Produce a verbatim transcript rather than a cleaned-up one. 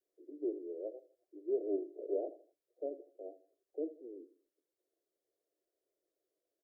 bidonnière zéro trois cinq un continue.